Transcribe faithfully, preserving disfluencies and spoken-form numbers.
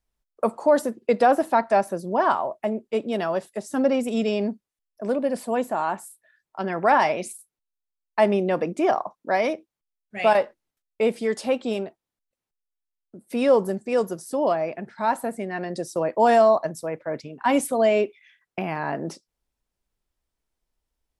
of course, it, it does affect us as well. And, it, you know, if, if somebody's eating a little bit of soy sauce on their rice, I mean, no big deal, right? Right. But if you're taking fields and fields of soy and processing them into soy oil and soy protein isolate and